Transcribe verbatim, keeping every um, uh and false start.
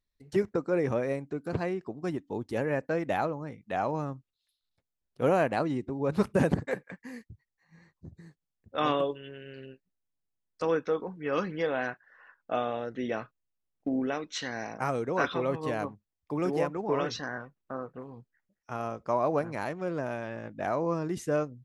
Trước tôi có đi Hội An tôi có thấy cũng có dịch vụ chở ra tới đảo luôn ấy, đảo ờ, chỗ đó là đảo gì tôi quên mất tên. Ông có- Ờ, tôi tôi cũng không nhớ, hình như là ờ, gì nhỉ, Cù Lao Chà. à ừ đúng À rồi, Cù không Lao không không không, Chàm. Cù Lao đúng không, Chàm đúng Cù Lao rồi. Chà. Ờ đúng rồi. Ờ, còn ở Quảng À, Ngãi mới là đảo ờ, Lý Sơn.